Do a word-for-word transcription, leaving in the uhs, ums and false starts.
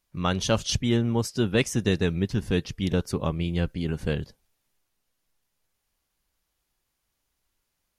Mannschaft spielen musste, wechselte der Mittelfeldspieler zu Arminia Bielefeld.